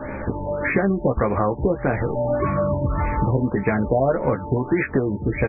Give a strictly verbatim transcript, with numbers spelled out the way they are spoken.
शनि का प्रभाव कैसा है? धर्म के जानकार और ज्योतिष के विशेषज्ञ